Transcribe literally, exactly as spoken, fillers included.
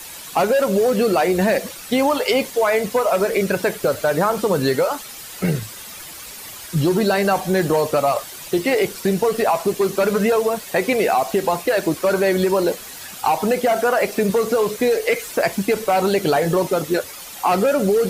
अगर वो जो लाइन है केवल एक पॉइंट पर अगर इंटरसेक्ट करता है, ध्यान समझिएगा, जो भी लाइन आपने ड्रॉ करा, ठीक है, एक सिंपल सी आपको कोई कर्व दिया हुआ है कि नहीं, आपके पास क्या है, कोई कर्व अवेलेबल है, आपने क्या करा, एक सिंपल से उसके एक्स एक्सिस के पैरेलल एक लाइन ड्रॉ कर दिया। अगर वो